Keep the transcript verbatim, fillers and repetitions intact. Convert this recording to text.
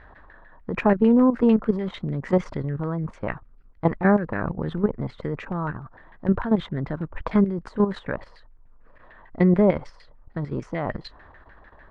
The Tribunal of the Inquisition existed in Valencia, and Erriga was witness to the trial and punishment of a pretended sorceress. And this, as he says,